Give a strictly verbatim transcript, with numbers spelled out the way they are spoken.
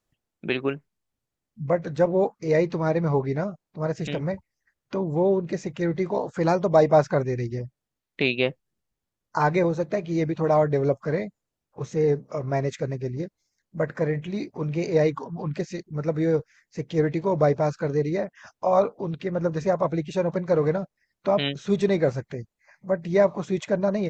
बिल्कुल। बट जब वो एआई तुम्हारे में होगी ना, तुम्हारे हम्म। सिस्टम में, तो वो उनके सिक्योरिटी को फिलहाल तो बाईपास कर दे रही है। ठीक है। आगे हो सकता है कि ये भी थोड़ा और डेवलप करें उसे मैनेज करने के लिए। बट करेंटली उनके एआई को, उनके से, मतलब ये सिक्योरिटी को बाईपास कर दे रही है। और उनके मतलब जैसे आप एप्लीकेशन ओपन करोगे ना, तो आप हम्म। स्विच नहीं कर सकते। बट ये आपको स्विच करना नहीं है,